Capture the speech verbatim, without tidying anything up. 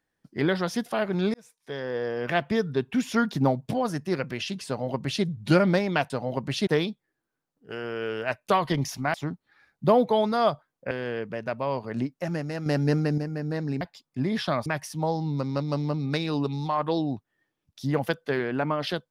Et là, je vais essayer de faire une liste euh, rapide de tous ceux qui n'ont pas été repêchés, qui seront repêchés demain matin. Seront repêchés euh, à Talking Smash. Donc, on a euh, ben, d'abord les M M M, M M M, M M M, les, les chansons Maximal Male Model qui ont fait euh, la manchette